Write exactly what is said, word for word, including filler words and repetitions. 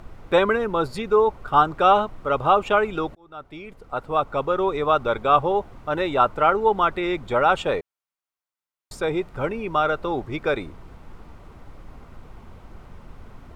તેમણે મસ્જિદો, ખાનકાહ, પ્રભાવશાળી લોકોના તીર્થ અથવા કબરો એવા દરગાહો અને યાત્રાળુઓ માટે એક જળાશય સહિત ઘણી ઇમારતો ઊભી કરી.